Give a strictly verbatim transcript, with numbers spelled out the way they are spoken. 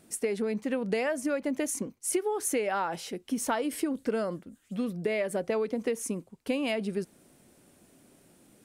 estejam entre o dez e o oitenta e cinco. Se você acha que sair filtrando dos dez até o oitenta e cinco quem é divisor